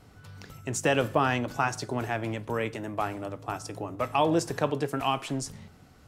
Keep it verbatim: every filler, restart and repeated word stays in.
instead of buying a plastic one, having it break, and then buying another plastic one. But I'll list a couple different options.